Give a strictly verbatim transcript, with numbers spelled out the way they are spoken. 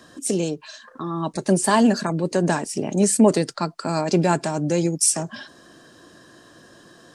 потенциальных работодателей. Они смотрят, как ребята отдаются